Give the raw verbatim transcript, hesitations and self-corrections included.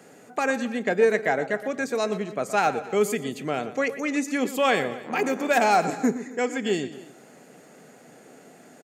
Para de brincadeira, cara. O que aconteceu lá no vídeo passado foi o seguinte, mano. Foi o início de um sonho, mas deu tudo errado. É o seguinte...